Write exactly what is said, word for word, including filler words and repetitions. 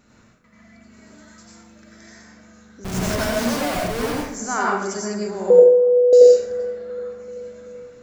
захожу замуж за него